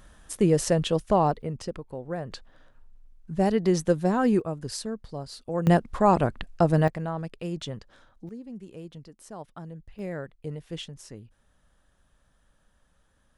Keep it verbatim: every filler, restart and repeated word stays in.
It's the essential thought in typical rent, that it is the value of the surplus or net product of an economic agent, leaving the agent itself unimpaired in efficiency.